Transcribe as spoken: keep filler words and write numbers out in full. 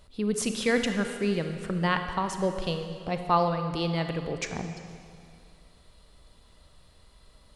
He would secure to her freedom from that possible pain by following the inevitable trend.